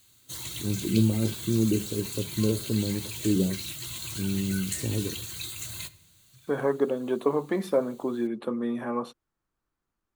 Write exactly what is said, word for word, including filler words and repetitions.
No máximo deixar isso pra primeira semana que chegar em Serra Grande. Serra Grande, eu tava pensando, inclusive, também em relação